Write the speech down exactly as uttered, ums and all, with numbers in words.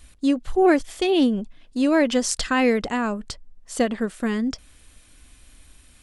"You poor thing, you are just tired out," said her friend.